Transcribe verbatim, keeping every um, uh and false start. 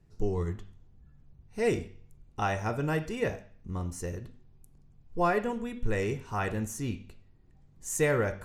bored. "Hey, I have an idea," Mum said. "Why don't we play hide and seek? Sarah